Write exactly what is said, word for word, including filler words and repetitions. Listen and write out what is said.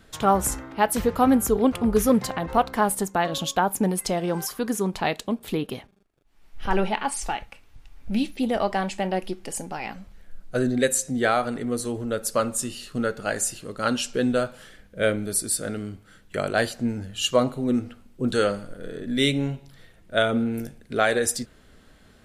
Strauß. Herzlich willkommen zu Rundum Gesund, ein Podcast des Bayerischen Staatsministeriums für Gesundheit und Pflege. Hallo Herr Asfalk. Wie viele Organspender gibt es in Bayern? Also in den letzten Jahren immer so hundertzwanzig, hundertdreißig Organspender. Das ist einem ja, leichten Schwankungen unterlegen. Ähm, leider ist die